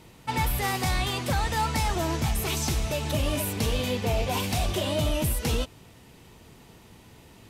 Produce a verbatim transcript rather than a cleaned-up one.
Kiss me, baby, kiss me.